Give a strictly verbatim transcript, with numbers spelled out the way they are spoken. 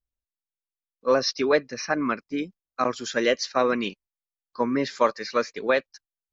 L'estiuet de Sant Martí, als ocellets fa venir; com més fort és l'estiuet,